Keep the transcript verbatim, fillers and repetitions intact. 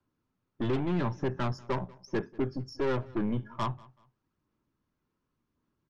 L'aimer en cet instant, cette petite sœur de Mithra!